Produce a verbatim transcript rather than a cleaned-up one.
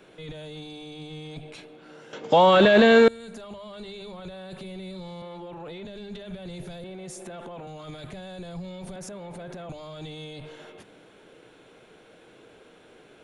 إليك قال لن تراني ولكن انظر إلى الجبل فإن استقر مكانه فسوف تراني